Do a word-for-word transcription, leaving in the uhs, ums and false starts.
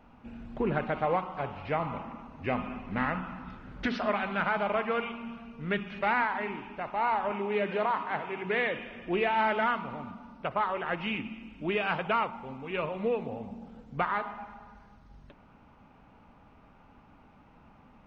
كلها تتوقد جمر جمر. نعم، تشعر ان هذا الرجل متفاعل تفاعل ويا جراح اهل البيت ويا آلامهم، تفاعل عجيب ويا اهدافهم ويا همومهم. بعد